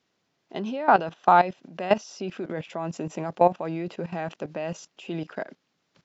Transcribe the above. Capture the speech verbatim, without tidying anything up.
And here are the five best seafood restaurants in Singapore for you to have the best Chilli Crab